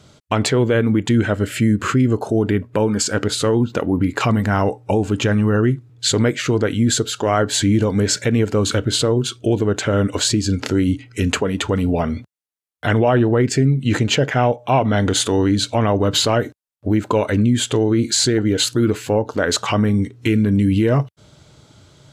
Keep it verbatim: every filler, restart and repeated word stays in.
Until then, we do have a few pre-recorded bonus episodes that will be coming out over January, so make sure that you subscribe so you don't miss any of those episodes or the return of Season three in twenty twenty-one. And while you're waiting, you can check out our manga stories on our website. We've got a new story, Sirius Through the Fog, that is coming in the new year.